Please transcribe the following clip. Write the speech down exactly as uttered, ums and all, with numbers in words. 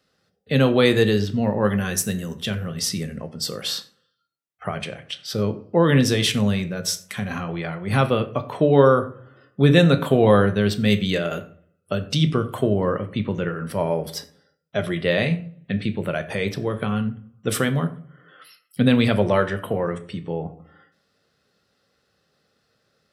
in a way that is more organized than you'll generally see in an open source project. So organizationally, that's kind of how we are. We have a, a core. Within the core, there's maybe a, a deeper core of people that are involved every day and people that I pay to work on the framework. And then we have a larger core of people